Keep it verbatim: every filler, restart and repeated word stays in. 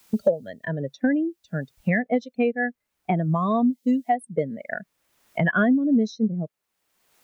Coleman. I'm an attorney turned parent educator and a mom who has been there. And I'm on a mission to help